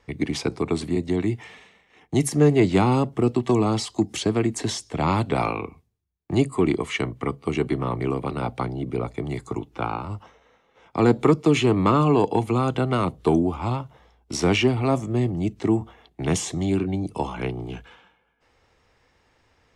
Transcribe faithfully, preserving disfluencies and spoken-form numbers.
když se to dozvěděli. Nicméně já pro tuto lásku převelice strádal. Nikoli ovšem proto, že by má milovaná paní byla ke mně krutá, ale protože málo ovládaná touha zažehla v mém nitru nesmírný oheň.